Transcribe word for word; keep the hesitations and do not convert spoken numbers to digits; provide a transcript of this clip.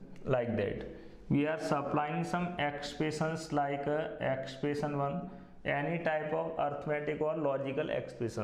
like that. We are supplying some expressions like uh, expression one, any type of arithmetic or logical expression.